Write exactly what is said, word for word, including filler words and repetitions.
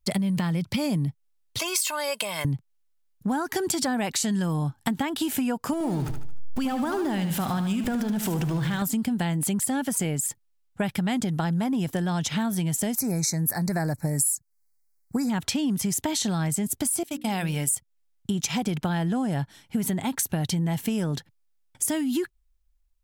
an invalid PIN. Please try again. Welcome to Direction Law, and thank you for your call. We are well known for our new build and affordable housing conveyancing services, recommended by many of the large housing associations and developers. We have teams who specialise in specific areas, each headed by a lawyer who is an expert in their field. So you